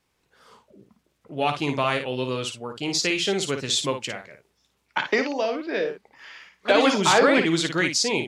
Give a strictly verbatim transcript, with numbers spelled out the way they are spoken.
walking by all of those working stations with his smoke jacket. I loved it. That I mean, was, it was great. I would, it was a great scene.